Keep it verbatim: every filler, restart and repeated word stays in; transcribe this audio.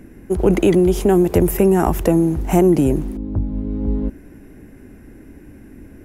Und eben nicht nur mit dem Finger auf dem Handy.